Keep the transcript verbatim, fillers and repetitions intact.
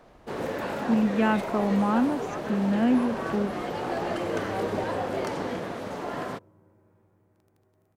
Илья Колмановский на ютуб.